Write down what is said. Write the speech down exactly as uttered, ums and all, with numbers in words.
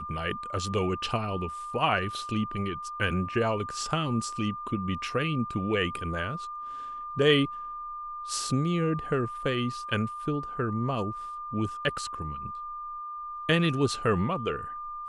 at night, as though a child of five sleeping its angelic sound sleep could be trained to wake and ask. They smeared her face and filled her mouth with excrement. And it was her mother,